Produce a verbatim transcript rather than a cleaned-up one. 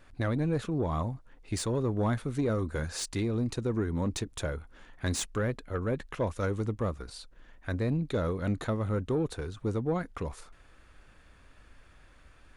Now in a little while he saw the wife of the ogre steal into the room on tiptoe, and spread a red cloth over the brothers, and then go and cover her daughters with a white cloth.